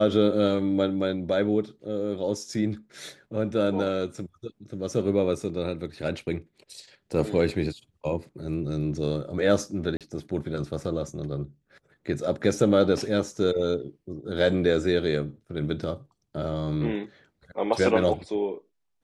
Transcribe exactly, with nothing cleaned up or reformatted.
äh, mein, mein Beiboot äh, rausziehen und dann Oh, äh, zum, zum Wasser rüber, was und dann halt wirklich reinspringen. Da freue ich mich jetzt schon drauf. Und, und, so, am ersten werde ich das Boot wieder ins Wasser lassen und dann geht's ab. Gestern war das erste Rennen der Serie für den Winter. Ähm, hm. Aber ich machst du werde mir dann noch auch so